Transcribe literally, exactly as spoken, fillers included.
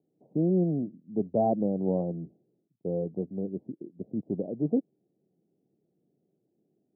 seeing the Batman one, the the the, the future, is it